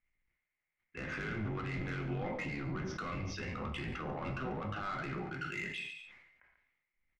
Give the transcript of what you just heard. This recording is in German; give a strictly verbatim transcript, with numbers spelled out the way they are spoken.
Der Film wurde in Milwaukee, Wisconsin und in Toronto, Ontario gedreht.